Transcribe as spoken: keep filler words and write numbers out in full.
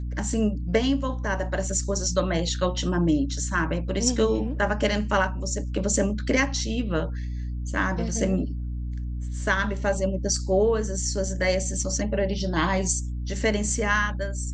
assim, bem voltada para essas coisas domésticas ultimamente, sabe? É por isso que eu Uhum, estava querendo falar com você, porque você é muito criativa, sabe? Você uhum. me- sabe fazer muitas coisas, suas ideias assim, são sempre originais, diferenciadas.